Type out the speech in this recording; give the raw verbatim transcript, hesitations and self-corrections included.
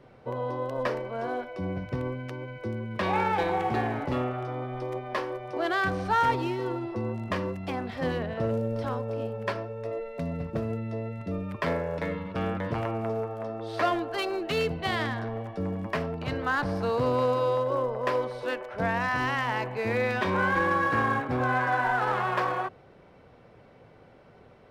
over. Yeah. When I saw you and her talking, something deep down in my soul said, cry, girl.